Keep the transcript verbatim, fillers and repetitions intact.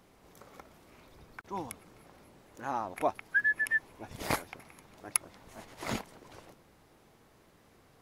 Pronto. Bravo, qua. Lascia, lascia, lascia, lascia.